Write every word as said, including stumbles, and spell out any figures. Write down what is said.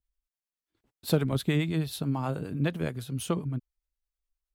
Så er det måske ikke så meget netværket som så, men